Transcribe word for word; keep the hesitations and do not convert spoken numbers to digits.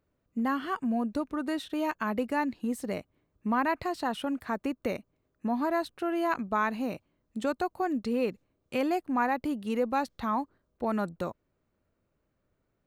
ᱱᱟᱦᱟᱜ ᱢᱚᱫᱽᱫᱷᱚᱯᱨᱚᱫᱮᱥ ᱨᱮᱭᱟᱜ ᱟᱹᱰᱤᱜᱟᱱ ᱦᱤᱸᱥᱨᱮ ᱢᱟᱨᱟᱴᱷᱟ ᱥᱟᱥᱚᱱ ᱠᱷᱟᱹᱛᱤᱨᱛᱮ ᱢᱚᱦᱟᱨᱟᱥᱴᱨᱚ ᱨᱮᱭᱟᱜ ᱵᱟᱨᱦᱮ ᱡᱚᱛᱚᱠᱷᱚᱱ ᱰᱷᱮᱨ ᱮᱞᱮᱠ ᱢᱟᱨᱟᱴᱷᱤ ᱜᱤᱨᱟᱹᱵᱟᱥ ᱴᱷᱟᱣ ᱯᱚᱱᱚᱛ ᱫᱚ ᱾